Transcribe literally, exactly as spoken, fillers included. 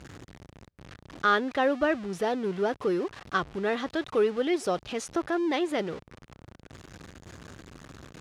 আন কাৰোবাৰ বোজা নোলোৱাকৈও আপোনাৰ হাতত কৰিবলৈ যথেষ্ট কাম নাই জানো?